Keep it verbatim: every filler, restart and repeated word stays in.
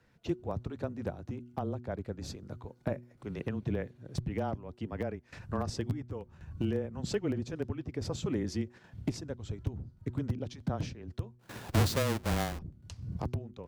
Tutti e quattro i candidati alla carica di sindaco. Eh, quindi è inutile spiegarlo a chi magari non ha seguito, le, non segue le vicende politiche sassolesi, il sindaco sei tu e quindi la città ha scelto, lo sei da appunto